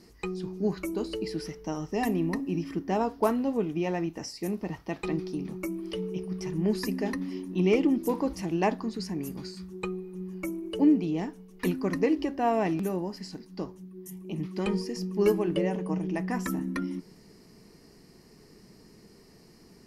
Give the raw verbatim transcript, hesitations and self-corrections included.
sus gustos y sus estados de ánimo y disfrutaba cuando volvía a la habitación para estar tranquilo, escuchar música y leer un poco o charlar con sus amigos. Un día, el cordel que ataba al lobo se soltó. Entonces pudo volver a recorrer la casa